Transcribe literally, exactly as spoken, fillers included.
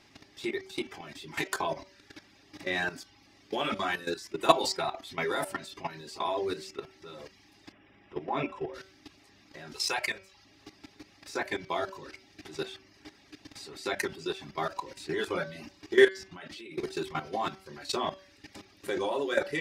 cheat, cheat points, you might call them. And one of mine is the double stops. My reference point is always the, the, the one chord and the second, second bar chord position. So second position bar chord. So here's what I mean. Here's my G, which is my one for my song. If I go all the way up here,